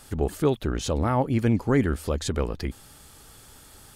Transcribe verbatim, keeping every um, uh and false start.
Filters allow even greater flexibility.